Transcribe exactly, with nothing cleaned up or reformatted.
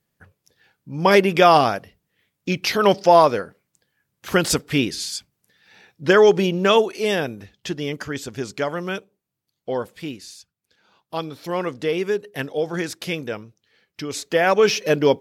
mighty God, eternal Father, Prince of Peace. There will be no end to the increase of his government or of peace on the throne of David and over his kingdom, to establish and to